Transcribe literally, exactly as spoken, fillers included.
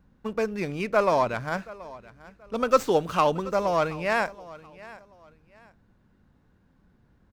มึงเป็นอย่างนี้ตลอดอะฮะแล้วมันก็สวมเข่ามึงตลอดอย่างเงี้ย